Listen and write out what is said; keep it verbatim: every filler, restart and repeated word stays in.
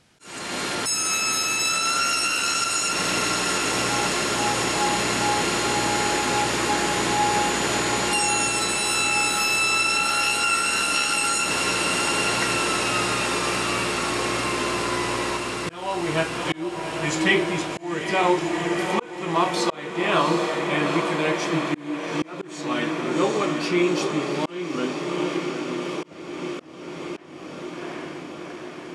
We have to do is take these boards out, flip them upside down, and we can actually do the other side. We don't want to change the alignment